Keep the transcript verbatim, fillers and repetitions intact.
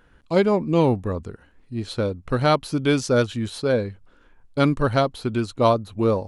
"I don't know, brother," he said. "Perhaps it is as you say, and perhaps it is God's will.